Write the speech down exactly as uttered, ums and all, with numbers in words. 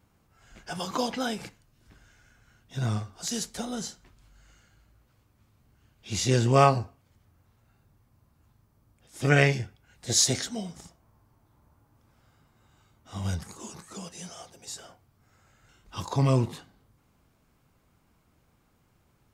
Have I got like, you know, I says, tell us. He says, well, three to six months. I went, good God, you know, to myself. I come out.